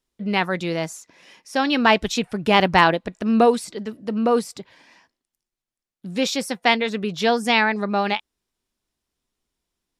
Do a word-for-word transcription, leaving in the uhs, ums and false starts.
never do this. Sonia might, but she'd forget about it. But the most, the, the most vicious offenders would be Jill Zarin, Ramona,